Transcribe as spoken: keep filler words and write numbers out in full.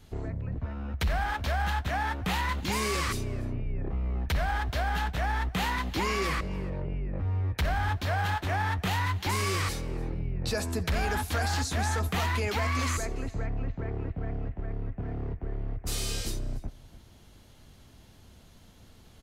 Just to be the freshest, we so fucking reckless.